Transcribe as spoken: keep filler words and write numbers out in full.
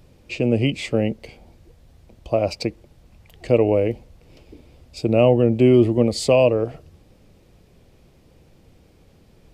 in the heat shrink plastic cutaway. So now what we're going to do is we're going to solder